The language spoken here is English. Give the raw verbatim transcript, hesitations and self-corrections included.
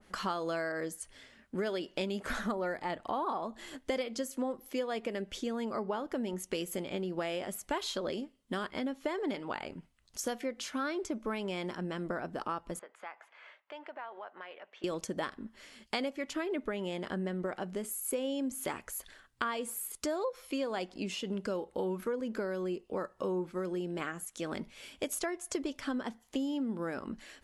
colors, really any color at all, that it just won't feel like an appealing or welcoming space in any way, especially not in a feminine way. So if you're trying to bring in a member of the opposite sex, think about what might appeal to them. And if you're trying to bring in a member of the same sex, I still feel like you shouldn't go overly girly or overly masculine. It starts to become a theme room